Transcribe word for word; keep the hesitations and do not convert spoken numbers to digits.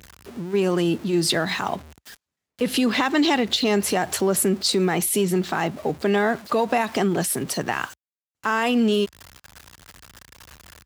really use your help. If you haven't had a chance yet to listen to my season five opener, go back and listen to that. I need